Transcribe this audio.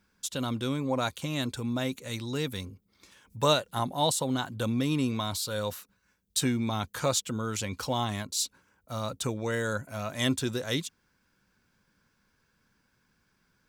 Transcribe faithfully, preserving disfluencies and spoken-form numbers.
and I'm doing what I can to make a living, but I'm also not demeaning myself to my customers and clients uh, to where, uh, and to the agent.